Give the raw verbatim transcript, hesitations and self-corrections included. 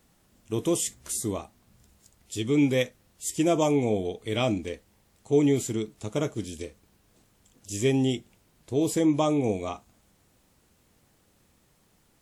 ロトシックスは自分で好きな番号を選んで購入する宝くじで、事前に当選番号が